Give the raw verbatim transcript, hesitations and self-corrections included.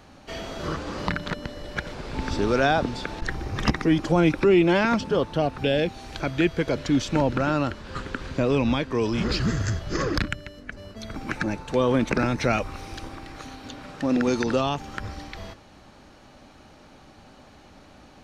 See what happens. three twenty-three now, still top day. I did pick up two small brown on that little micro leech. Like twelve inch brown trout. One wiggled off.